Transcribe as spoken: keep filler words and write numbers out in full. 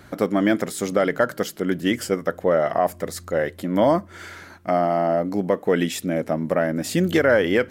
На тот момент рассуждали как-то, что «Люди Икс» — это такое авторское кино, глубоко личное там Брайана Сингера, и это